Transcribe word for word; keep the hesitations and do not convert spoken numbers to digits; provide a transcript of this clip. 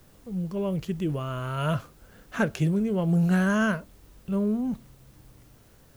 มึงก็ลองคิดดิว่าหัดคิดมึงดิว่ามึงอ่ะน้อง